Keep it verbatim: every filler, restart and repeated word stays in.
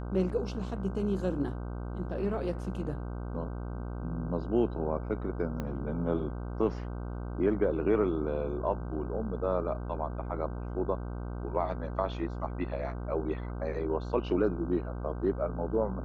ما يلجأوش لحد تاني غيرنا. انت ايه رأيك في كده؟ مظبوط. هو فكرة ان ان الطفل يلجأ لغير الاب والام ده لا طبعا ده حاجة مرفوضة، والواحد ما ينفعش يسمح بيها يعني او ما يوصلش ولاده بيها. فبيبقى الموضوع